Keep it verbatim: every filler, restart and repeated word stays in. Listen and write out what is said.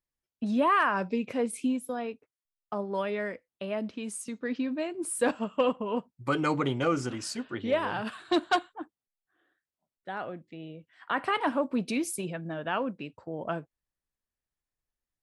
Yeah, because he's like a lawyer and he's superhuman. So, but nobody knows that he's superhuman. Yeah. That would be, I kind of hope we do see him though. That would be cool. Uh,